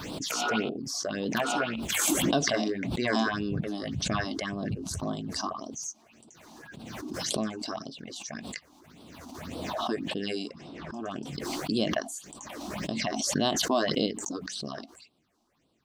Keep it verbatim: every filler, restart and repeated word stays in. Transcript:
stream. So that's how. Okay, we are done. We're gonna try downloading Flying Cars. Flying Cars Racetrack. Hopefully, hold on. Yeah, that's okay. So that's what it looks like.